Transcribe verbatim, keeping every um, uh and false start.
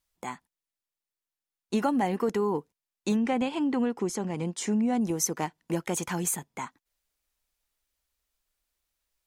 있다. 이것 말고도 인간의 행동을 구성하는 중요한 요소가 몇 가지 더 있었다.